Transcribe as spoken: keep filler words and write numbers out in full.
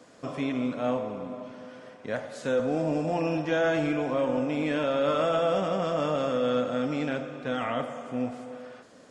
في الأرض يحسبهم الجاهل أغنياء من التعفف